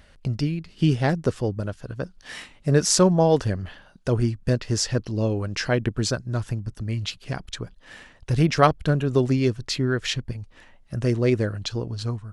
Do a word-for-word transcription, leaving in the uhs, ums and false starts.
Indeed, he had the full benefit of it, and it so mauled him, though he bent his head low and tried to present nothing but the mangy cap to it, that he dropped under the lee of a tier of shipping, and they lay there until it was over.